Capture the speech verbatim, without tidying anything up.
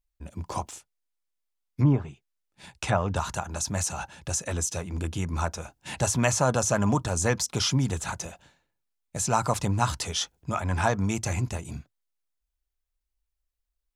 im Kopf. Miri. Cal dachte an das Messer, das Alistair ihm gegeben hatte. Das Messer, das seine Mutter selbst geschmiedet hatte. Es lag auf dem Nachttisch, nur einen halben Meter hinter ihm.